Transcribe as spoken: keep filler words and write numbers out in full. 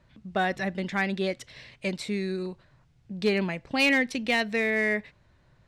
But I've been trying to get into getting my planner together.